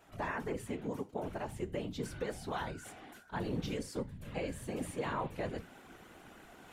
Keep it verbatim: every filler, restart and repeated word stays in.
e seguro contra acidentes pessoais. Além disso, é essencial que a